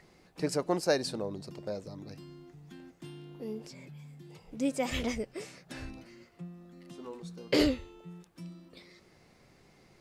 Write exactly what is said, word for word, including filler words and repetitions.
ठीक छ कुन शायरी सुनाउनुहुन्छ तपाई आज हामीलाई दुई चारवटा सुनाउनुस् त